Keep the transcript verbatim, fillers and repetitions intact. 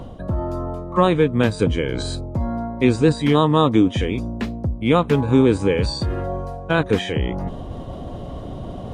Private messages. Is this Yamaguchi? Yup, and who is this? Akashi.